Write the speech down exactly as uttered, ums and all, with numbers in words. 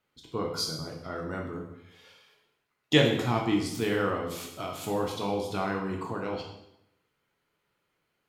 books, and I, I remember getting copies there of uh, Forrestal's diary, Cornell